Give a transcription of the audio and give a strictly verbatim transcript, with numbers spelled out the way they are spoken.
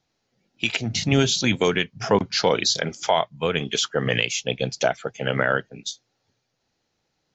He continuously voted pro-choice and fought voting discrimination against African Americans.